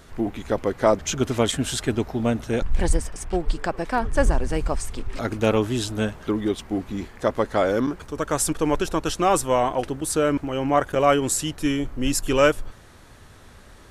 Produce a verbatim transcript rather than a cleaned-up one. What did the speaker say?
spółki K P K. Przygotowaliśmy wszystkie dokumenty. Prezes spółki K P K Cezary Zajkowski. Akt darowizny. Drugi od spółki K P K M. To taka symptomatyczna też nazwa. Autobusem mają markę Lion City, Miejski Lew.